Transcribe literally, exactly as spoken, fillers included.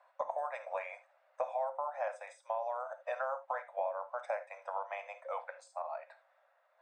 Accordingly, the harbor has a smaller inner breakwater protecting the remaining open side.